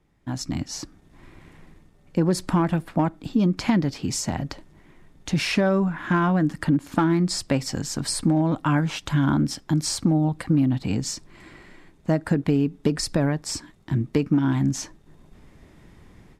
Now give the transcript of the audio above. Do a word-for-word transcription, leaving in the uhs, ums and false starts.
Asnes. It was part of what he intended, he said, to show how in the confined spaces of small Irish towns and small communities there could be big spirits and big minds.